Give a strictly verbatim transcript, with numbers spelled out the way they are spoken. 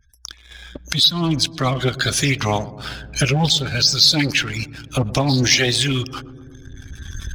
Besides Braga Cathedral, it also has the sanctuary of Bom Jesus,